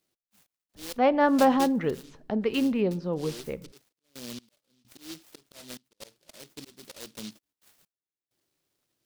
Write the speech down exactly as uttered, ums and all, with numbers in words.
They number hundreds, and the Indians are with them.